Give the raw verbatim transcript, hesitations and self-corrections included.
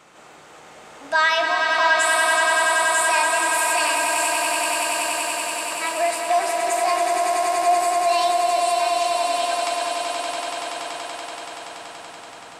Bible costs seven cents. And we're supposed to send this thing to Central Mail.